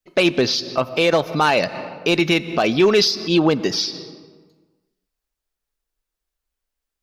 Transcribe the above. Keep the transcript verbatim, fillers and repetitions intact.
Papers of Adolf Meyer, edited by Eunice E. Winters.